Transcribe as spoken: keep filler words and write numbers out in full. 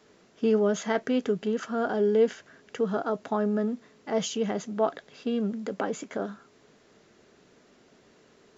he was happy to give her A lift to her appointment as she has bought him the bicycle